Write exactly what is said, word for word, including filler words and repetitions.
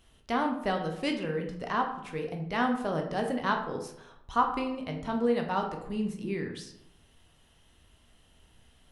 Down fell the fidgeter into the apple tree, and down fell a dozen apples, popping and tumbling about the queen's ears.